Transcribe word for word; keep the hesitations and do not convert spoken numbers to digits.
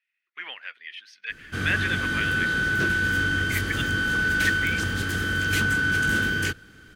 We won't have any issues today. Imagine if a violation